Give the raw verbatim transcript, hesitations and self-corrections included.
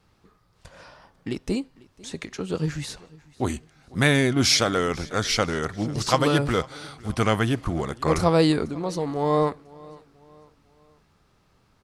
L'été, c'est quelque chose de réjouissant. Oui, mais le chaleur, la chaleur, vous, vous travaillez ouais. plus, vous travaillez plus à l'école. On travaille de moins en moins.